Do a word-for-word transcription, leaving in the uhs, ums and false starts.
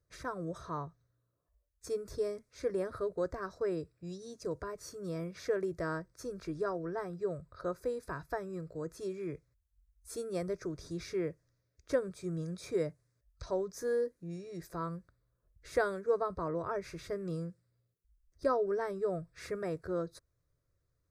上午好，今天是联合国大会于一九八七年设立的禁止药物滥用和非法贩运国际日。今年的主题是证据明确，投资与预防。圣若望保罗二世声明，药物滥用使每个